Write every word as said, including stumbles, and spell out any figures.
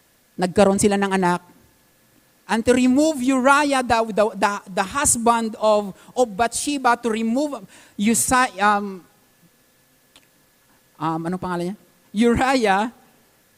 Nagkaroon sila ng anak. And to remove Uriah, the, the, the, the husband of, of Bathsheba, to remove Uzziah, um, um, anong pangalan niya? Uriah,